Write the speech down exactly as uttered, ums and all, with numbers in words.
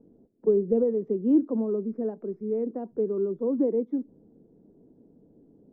pues debe de seguir, como lo dice la presidenta, pero los dos derechos